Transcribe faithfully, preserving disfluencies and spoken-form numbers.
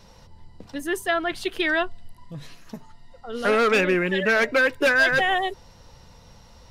Does this sound like Shakira? Oh, baby, when you dark, dark, dark.